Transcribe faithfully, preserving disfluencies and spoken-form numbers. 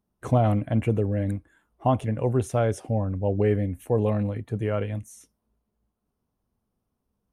clown entered the ring, honking an oversized horn while waving forlornly to the audience.